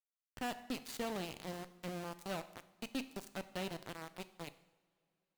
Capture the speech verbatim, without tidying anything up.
Pat keeps Shelley and, and myself. He keeps us updated on our weekly